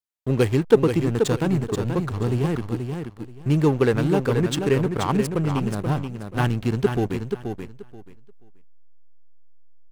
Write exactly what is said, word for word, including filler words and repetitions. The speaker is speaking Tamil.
உங்க ஹெல்த் பத்தி நினைச்சாதான் எனக்கு ரொம்ப கவலையா இருக்கு. நீங்க உங்களை நல்லா கவனிச்சுக்கிறேன்னு பிராமிஸ் பண்ணீங்கன்னா நான் இங்க இருந்து போவேன்.